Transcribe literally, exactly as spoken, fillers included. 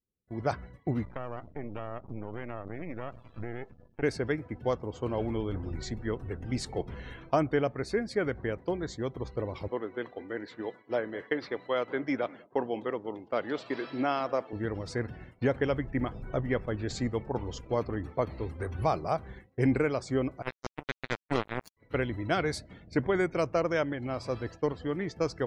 ubicada en la novena avenida de trece veinticuatro, zona uno del municipio de Pisco. Ante la presencia de peatones y otros trabajadores del comercio, la emergencia fue atendida por bomberos voluntarios, quienes nada pudieron hacer, ya que la víctima había fallecido por los cuatro impactos de bala. En relación a preliminares, se puede tratar de amenazas de extorsionistas que